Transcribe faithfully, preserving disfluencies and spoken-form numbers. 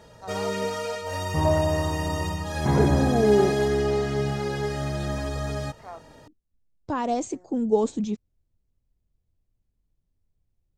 Parece com gosto de